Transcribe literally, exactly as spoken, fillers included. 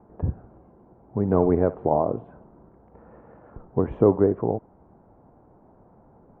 We know we have flaws. We're so grateful